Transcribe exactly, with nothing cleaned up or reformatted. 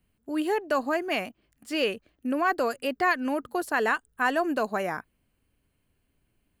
ᱩᱭᱦᱟᱹᱨ ᱫᱚᱦᱚᱭ ᱢᱮ ᱡᱮ ᱱᱚᱶᱟ ᱫᱚ ᱮᱴᱟᱜ ᱱᱳᱴ ᱠᱚ ᱥᱟᱞᱟᱜ ᱟᱞᱚᱢ ᱫᱚᱦᱚᱭᱟ ᱾